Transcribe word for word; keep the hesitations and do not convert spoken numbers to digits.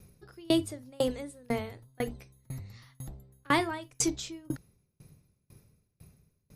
a creative name, isn't it? Like, I like to chew